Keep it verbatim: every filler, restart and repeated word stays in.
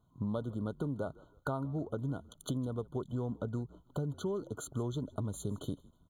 ꯃꯗꯨꯒꯤ ꯃꯇꯨꯡꯗ ꯀꯥꯡꯕꯨ ꯑꯗꯨꯅ ꯆꯤꯡꯅꯕ ꯄꯣꯠꯌꯣꯝ ꯑꯗꯨ ꯀꯟꯇ꯭ꯔꯣꯜ ꯑꯦꯛꯁꯄ꯭ꯂꯣꯖꯟ ꯑꯃ ꯁꯦꯝꯈꯤ꯫